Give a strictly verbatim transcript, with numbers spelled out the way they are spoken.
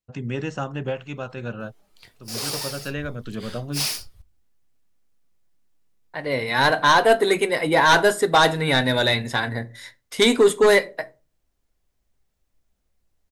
मेरे सामने बैठ के बातें कर रहा है, तो मुझे तो पता चलेगा, मैं तुझे बताऊंगा ही। अरे यार आदत, लेकिन ये आदत से बाज नहीं आने वाला इंसान है। ठीक उसको